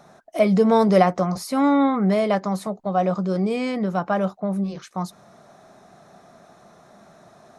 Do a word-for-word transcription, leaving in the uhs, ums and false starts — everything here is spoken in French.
elles demandent de l'attention, mais l'attention qu'on va leur donner ne va pas leur convenir, je pense.